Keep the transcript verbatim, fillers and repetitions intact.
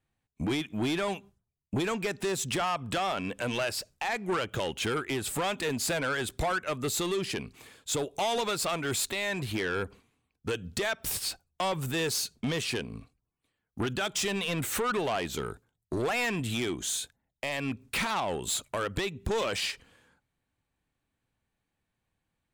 We we don't we don't get this job done unless agriculture is front and center as part of the solution. So all of us understand here the depths of this mission. Reduction in fertilizer, land use, and cows are a big push